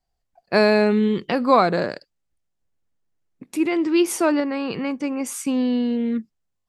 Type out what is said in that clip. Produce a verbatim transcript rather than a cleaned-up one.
Ahm, agora, tirando isso, olha, nem, nem tenho assim.